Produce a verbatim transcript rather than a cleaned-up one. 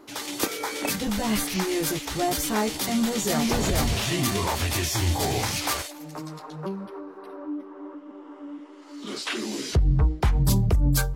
The best music website em Brazil. Giro noventa e cinco. Let's do it.